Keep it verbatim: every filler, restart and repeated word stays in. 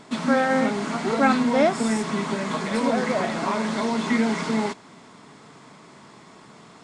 for, from this to